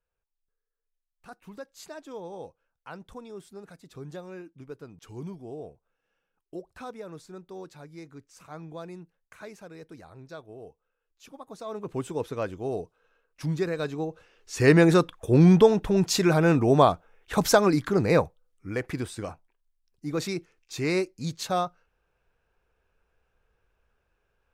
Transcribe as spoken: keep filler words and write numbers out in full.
다 둘 다 친하죠. 안토니우스는 같이 전장을 누볐던 전우고 옥타비아누스는 또 자기의 그 상관인 카이사르의 또 양자고 치고받고 싸우는 걸 볼 수가 없어가지고 중재를 해가지고 세 명이서 공동 통치를 하는 로마 협상을 이끌어내요. 레피두스가. 이것이 제이 차